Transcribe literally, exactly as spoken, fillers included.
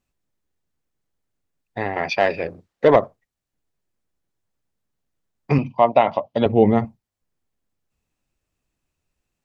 อ่าใช่ใช่ก็แบบความต่างของอุณหภูมิเนอะ